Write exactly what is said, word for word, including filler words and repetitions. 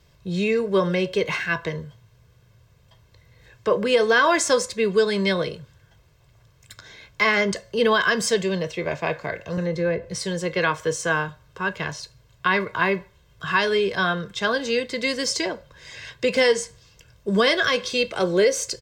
You will make it happen. But we allow ourselves to be willy-nilly. And you know what? I'm still doing a three by five card. I'm going to do it as soon as I get off this uh, podcast. I, I highly um, challenge you to do this too. Because when I keep a list